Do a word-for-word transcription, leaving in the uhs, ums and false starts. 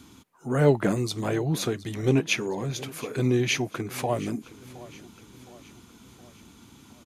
Railguns may also be miniaturized for inertial confinement.